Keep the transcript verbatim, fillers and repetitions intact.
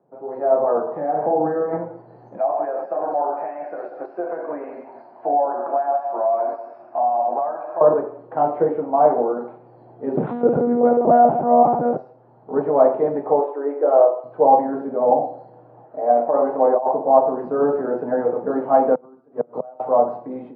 We have our tadpole rearing, and also we have several more tanks that are specifically for glass frogs. Um, a large part of the concentration of my work is specifically with glass frogs. Originally, I came to Costa Rica twelve years ago, and part of the reason why I also bought the reserve here is an area with a very high diversity of glass frog species.